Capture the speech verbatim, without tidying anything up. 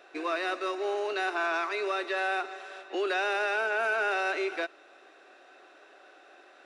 ويبغونها عوجا أولئك